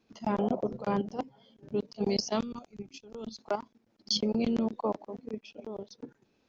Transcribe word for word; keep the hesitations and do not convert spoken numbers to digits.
itanu u Rwanda rutumizamo ibicuruzwa kimwe n'ubwoko bw'ibicuruzwa